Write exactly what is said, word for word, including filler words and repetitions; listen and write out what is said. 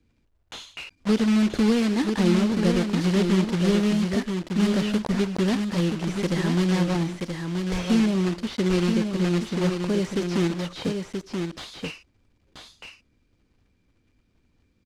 buri muntu weena aine obugabe kugira ebintu by'ebintu ningashi okubigura ayegisire hamwe n'abandi tihaine muntu ushemereire kuremesibwa kukoresa ekintu kye